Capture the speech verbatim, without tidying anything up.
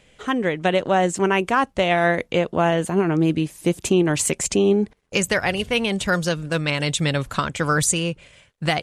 one hundred, but it was, when I got there, it was, I don't know, maybe fifteen or sixteen. Is there anything in terms of the management of controversy that